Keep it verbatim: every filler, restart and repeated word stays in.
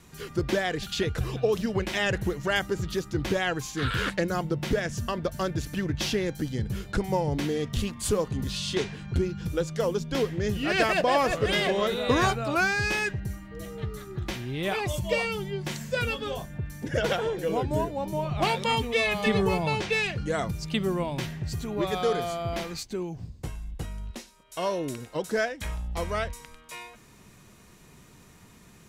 The baddest chick, all you inadequate rappers are just embarrassing. And I'm the best, I'm the undisputed champion. Come on, man, keep talking your shit. B, let's go, let's do it, man. Yeah. I got bars for the boy. Yeah. Brooklyn! Yeah. Let's go, you son of a... one more, one more. One right, more again, uh, nigga, one more again. Yo. Let's keep it rolling. Let's do, we uh, can do this. Let's do... Oh, okay. All right.